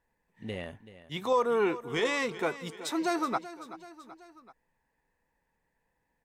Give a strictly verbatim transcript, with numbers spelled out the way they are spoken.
네. 이거를 왜, 그러니까 이 천장에서 나